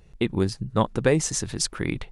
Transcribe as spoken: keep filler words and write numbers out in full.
It was not the basis of his creed.